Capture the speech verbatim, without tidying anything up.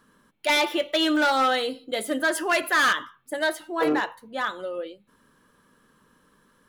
แกคิดธีมเลยเดี๋ยวฉันจะช่วยจัดฉันจะช่วยแบบทุกอย่างเลย